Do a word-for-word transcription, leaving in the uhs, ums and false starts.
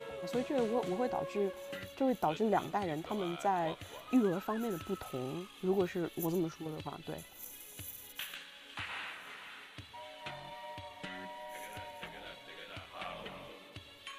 所以这个我我会导致，这会导致两代人他们在育儿方面的不同。如果是我这么说的话，对。